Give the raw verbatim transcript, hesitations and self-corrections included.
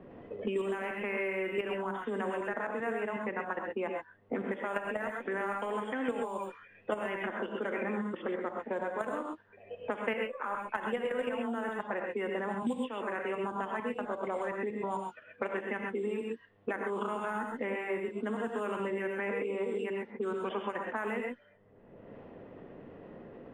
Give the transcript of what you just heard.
Y una vez que dieron así una vuelta rápida, vieron que no aparecía. Empezó a desplegarse primero la población, luego toda la infraestructura que tenemos, pues helicóptero, ¿de acuerdo? Entonces, a, a día de hoy aún no ha desaparecido. Tenemos muchos operativos montados allí, tanto por la Guardia Civil como Protección Civil, la Cruz Roja, eh, tenemos de todos los medios y, y efectivos forestales.